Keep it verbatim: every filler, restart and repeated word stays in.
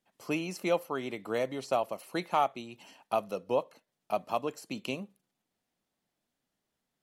please feel free to grab yourself a free copy of the book of public speaking.